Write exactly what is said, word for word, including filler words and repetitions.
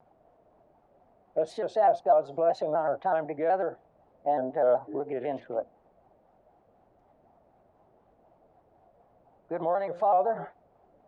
Let's just ask God's blessing on our time together, and uh, we'll get into it. Good morning, Father.